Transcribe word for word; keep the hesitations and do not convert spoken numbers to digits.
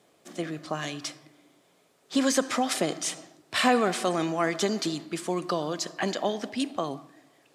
They replied, "He was a prophet, powerful in word and deed before God and all the people.